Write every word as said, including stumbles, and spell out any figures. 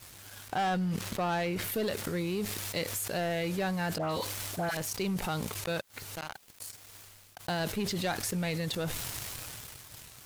um, by Philip Reeve. It's a young adult uh, steampunk book that uh, Peter Jackson made into a